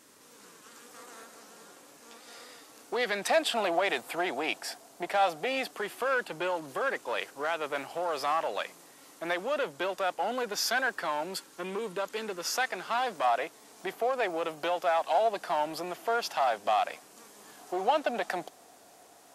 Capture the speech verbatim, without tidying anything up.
We've intentionally waited three weeks because bees prefer to build vertically rather than horizontally, and they would have built up only the center combs and moved up into the second hive body before they would have built out all the combs in the first hive body. We want them to complete